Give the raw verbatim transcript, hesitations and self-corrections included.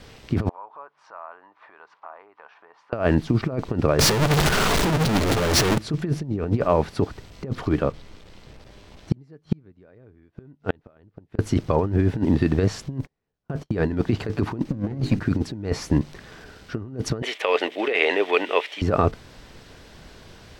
Die Verbraucher zahlen für das Ei der Schwester einen Zuschlag von drei Cent und diese drei Cent subventionieren die Aufzucht der Brüder. Die Initiative Die Eierhöfe, ein Verein von vierzig Bauernhöfen im Südwesten, hat hier eine Möglichkeit gefunden, männliche Küken zu mästen. Schon hundertzwanzigtausend Bruderhähne wurden auf diese Art